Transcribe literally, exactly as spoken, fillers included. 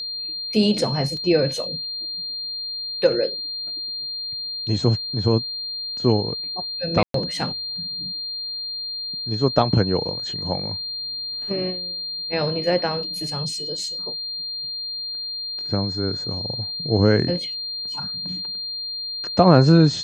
第一种还是第二种的人？你说你说做没有想，你说当朋友的情况吗？嗯，没有。你在当諮商師的时候，諮商師的时候，我会，当然是